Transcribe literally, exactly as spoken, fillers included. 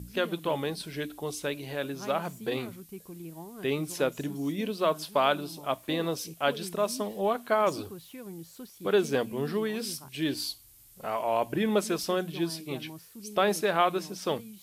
que habitualmente o sujeito consegue realizar bem. Tende-se a atribuir os atos falhos apenas à distração ou acaso. Por exemplo, um juiz diz, ao abrir uma sessão, ele diz o seguinte: está encerrada a sessão.